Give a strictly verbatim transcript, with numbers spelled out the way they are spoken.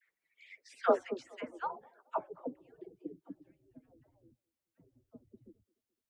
Sausage sizzle, our community.